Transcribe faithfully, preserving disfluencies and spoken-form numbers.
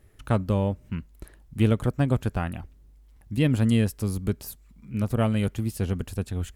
do hmm, wielokrotnego czytania. Wiem, że nie jest to zbyt naturalne i oczywiste, żeby czytać jakąś